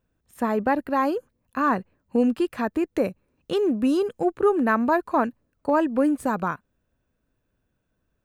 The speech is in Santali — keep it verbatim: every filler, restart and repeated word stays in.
ᱥᱟᱭᱵᱟᱨ ᱠᱨᱟᱭᱤᱢ ᱟᱨ ᱦᱩᱢᱠᱤ ᱠᱷᱟᱹᱛᱤᱨᱛᱮ ᱤᱧ ᱵᱤᱱ ᱩᱯᱨᱩᱢ ᱱᱟᱢᱵᱟᱨ ᱠᱷᱚᱱ ᱠᱚᱞ ᱵᱟᱹᱧ ᱥᱟᱵᱟ ᱾